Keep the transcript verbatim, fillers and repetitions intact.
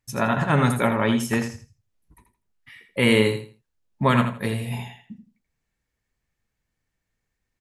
a, a nuestras raíces. Eh, bueno, eh,